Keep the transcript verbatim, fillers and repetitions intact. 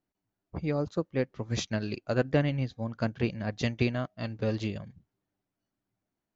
He also played professionally other than in his own country in Argentina and Belgium.